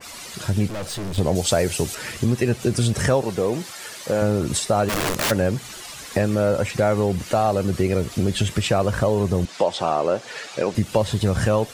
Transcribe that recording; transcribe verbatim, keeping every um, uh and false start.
Dat ga ik niet laten zien, er zijn allemaal cijfers op. Je moet in het, het is een Gelderdoom, uh, het stadion in Arnhem. En uh, als je daar wil betalen met dingen, dan moet je zo'n speciale Gelderdoom pas halen. En op die pas zet je dan geld.